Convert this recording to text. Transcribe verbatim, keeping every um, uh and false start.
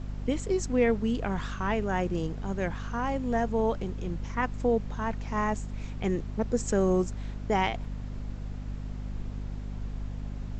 This is where we are highlighting other high level and impactful podcasts and episodes that